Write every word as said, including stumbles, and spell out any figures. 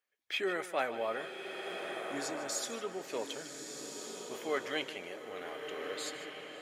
Purify water using a suitable filter before drinking it when outdoors.